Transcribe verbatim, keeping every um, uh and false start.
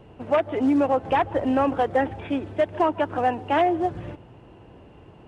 Vote numéro quatre, nombre d'inscrits sept cent quatre-vingt-quinze.